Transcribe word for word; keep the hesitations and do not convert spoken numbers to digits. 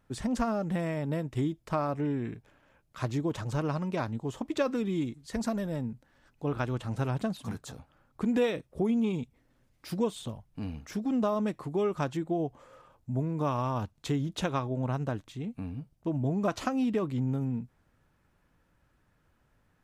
생산해낸 데이터를 가지고 장사를 하는 게 아니고 소비자들이 생산해낸 걸 가지고 장사를 하지 않습니까? 그렇죠. 근데 고인이 죽었어. 음. 죽은 다음에 그걸 가지고 뭔가 제이 차 가공을 한달지 음. 또 뭔가 창의력 있는